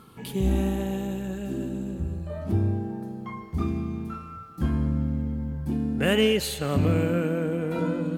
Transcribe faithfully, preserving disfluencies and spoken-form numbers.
Many summers